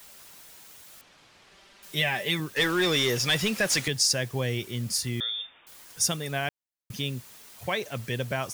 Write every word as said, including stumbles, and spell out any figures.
Yeah, it it really is, and I think that's a good segue into something that I'm thinking quite a bit about